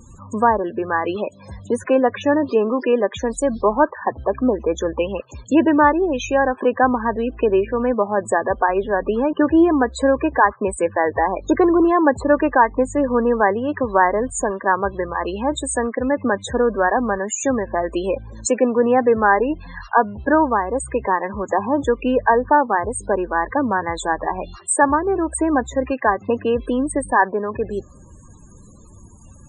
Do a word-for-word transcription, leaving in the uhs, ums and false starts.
Viral बीमारी है जिसके लक्षण डेंगू के लक्षण से बहुत हद तक मिलते जुलते हैं। ये बीमारी एशिया और अफ्रीका महाद्वीप के देशों में बहुत ज्यादा पाई जाती है क्योंकि ये मच्छरों के काटने से फैलता है। चिकनगुनिया मच्छरों के काटने से होने वाली एक वायरल संक्रामक बीमारी है जो संक्रमित मच्छरों द्वारा मनुष्यों में फैलती है। चिकनगुनिया बीमारी अब्रो वायरस के कारण होता है जो कि अल्फा वायरस परिवार का माना जाता है। सामान्य रूप से मच्छर के काटने के तीन से सात दिनों के भीतर